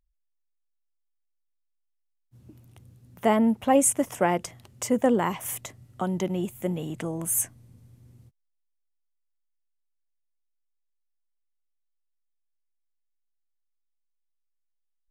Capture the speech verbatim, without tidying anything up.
Then place the thread to the left underneath the needles.